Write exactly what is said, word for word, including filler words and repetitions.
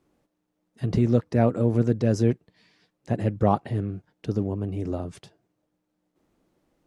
And he looked out over the desert that had brought him to the woman he loved.